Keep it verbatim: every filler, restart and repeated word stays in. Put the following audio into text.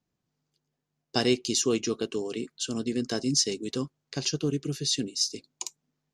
Parecchi suoi giocatori sono diventati in seguito calciatori professionisti.